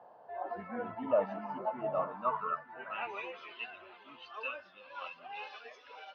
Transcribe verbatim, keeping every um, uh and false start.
Le village est situé dans le nord de la province.